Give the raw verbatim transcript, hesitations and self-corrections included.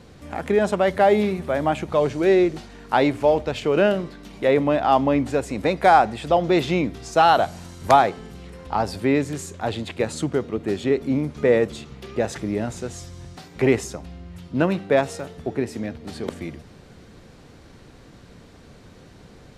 A criança vai cair, vai machucar o joelho, aí volta chorando, e aí a mãe diz assim, vem cá, deixa eu dar um beijinho, sara, vai. Às vezes a gente quer super proteger e impede que as crianças cresçam. Não impeça o crescimento do seu filho.